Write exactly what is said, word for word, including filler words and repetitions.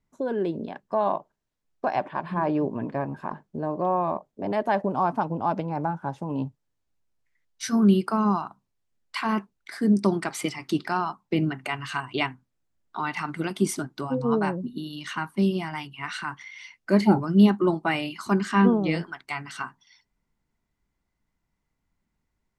ขึ้นอะไรเงี้ยก็ก็แอบท้าทายอยู่เหมือนกันค่ะแล้วก็ไม่แน่ใจคุณออยฝั่งคุณออยเป็นไงบ้างคะช่วงนี้ช่วงนี้ก็ถ้าขึ้นตรงกับเศรษฐกิจก็เป็นเหมือนกันค่ะอย่างออยทำธุรกิจส่วนตัวอืเนาะแบบมีมคาเฟ่อะไรอย่างเงี้ยค่ะก็ถือว่าค่ะเงียบลงไปค่อนข้าอืงเยอะเหมืมอนกันค่ะ